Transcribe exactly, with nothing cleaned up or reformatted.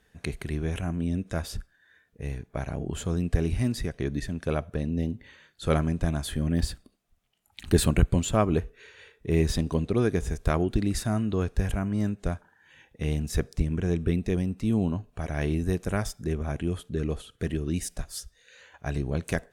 que escribe herramientas eh, para uso de inteligencia, que ellos dicen que las venden solamente a naciones que son responsables. Eh, se encontró de que se estaba utilizando esta herramienta en septiembre del veinte veintiuno para ir detrás de varios de los periodistas, al igual que